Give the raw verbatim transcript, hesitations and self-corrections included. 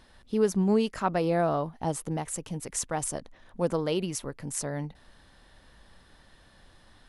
He was muy caballero, as the Mexicans express it, where the ladies were concerned.